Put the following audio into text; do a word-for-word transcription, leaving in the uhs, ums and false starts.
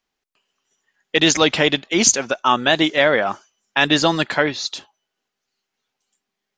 It is located east of the Ahmedi area and is on the coast.